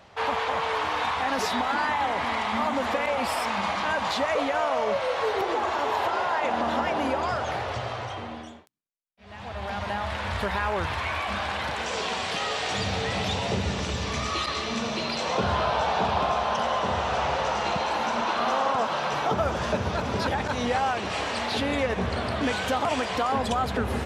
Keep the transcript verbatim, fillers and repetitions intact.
And a smile on the face of Jay Yo. A five behind the arc. And that one around and out for Howard. Oh, Jackie Young. She and McDonald. McDonald lost her